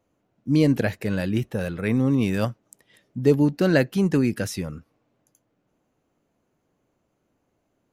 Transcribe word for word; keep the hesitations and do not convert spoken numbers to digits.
mientras que en la lista del Reino Unido debutó en la quinta ubicación.